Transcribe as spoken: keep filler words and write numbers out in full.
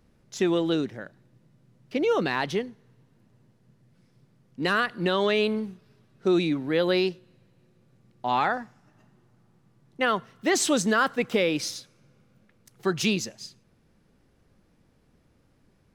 to elude her. Can you imagine? Not knowing who you really are? Now, this was not the case for Jesus.